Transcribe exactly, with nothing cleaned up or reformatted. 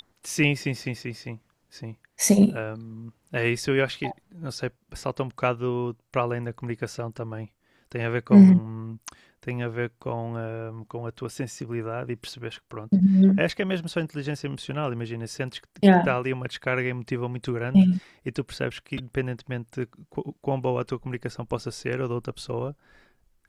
Sim, sim, sim, sim, sim, sim. Sim, Ahm, é isso, eu acho que, não sei, salta um bocado para além da comunicação também. Tem a ver uhum, com, tem a ver com, ahm, com a tua sensibilidade e perceberes que pronto. uhum, Acho que é mesmo só inteligência emocional, imagina, sentes que yeah, está ali uma descarga emotiva muito grande sim, e tu percebes que independentemente de qu- quão boa a tua comunicação possa ser ou da outra pessoa,